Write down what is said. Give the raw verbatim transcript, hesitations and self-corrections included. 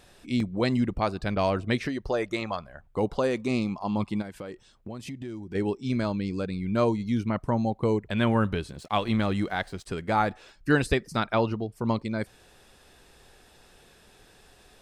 when you deposit ten dollars, make sure you play a game on there. Go play a game on Monkey Knife Fight. Once you do, they will email me letting you know you use my promo code, and then we're in business. I'll email you access to the guide. If you're in a state that's not eligible for Monkey Knife,